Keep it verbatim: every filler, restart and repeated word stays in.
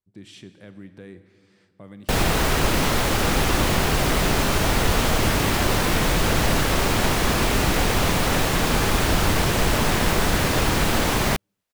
this shit every day, weil wenn ich